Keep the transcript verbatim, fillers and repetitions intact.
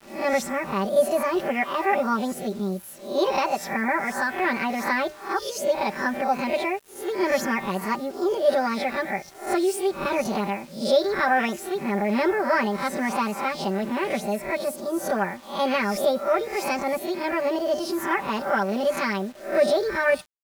Number Smart Bed is designed for your ever-evolving sleep needs. Need a bed that's firmer or softer on either side? Help you sleep at a comfortable temperature? Sleep Number Smart Beds let you individualize your comfort, so you sleep better together. J D Power ranks Sleep Number number one in customer satisfaction with mattresses purchased in-store. And now save forty percent on the Sleep Number limited edition Smart Bed for a limited time. For J D Power